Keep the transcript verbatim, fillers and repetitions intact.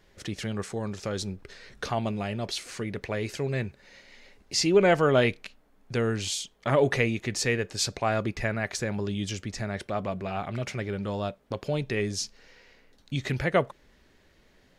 fifty, three hundred, four hundred thousand common lineups free to play thrown in. See, whenever like there's okay, you could say that the supply will be ten x, then will the users be ten x, blah blah blah. I'm not trying to get into all that. The point is, you can pick up